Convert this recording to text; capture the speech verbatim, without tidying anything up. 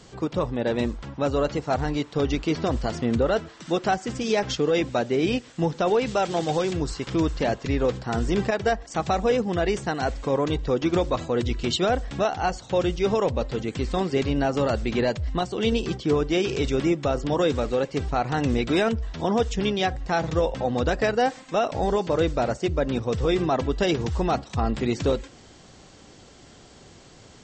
کوتاه می رویم. وزارت فرهنگ تاجیکستان تصمیم دارد با تأسیس یک شورای بدیعی محتوای برنامه‌های موسیقی و تئاتری را تنظیم کرده سفرهای هنری صنعتکاران تاجیک را به خارج کشور و از خارجی‌ها را به تاجیکستان زیر نظارت بگیرد. مسئولین اتحادیه ایجادی بزمارای وزارت فرهنگ میگویند آنها چنین یک طرح را آماده کرده و آن را برای بررسی به نهادهای مربوطه حکومت خواهند فرستاد.